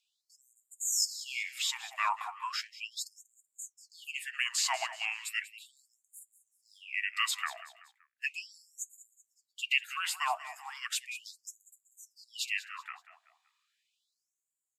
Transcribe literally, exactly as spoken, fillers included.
You've set about promotion. Even if it means someone lose, they need a discount. To decrease their overall expense. Standard.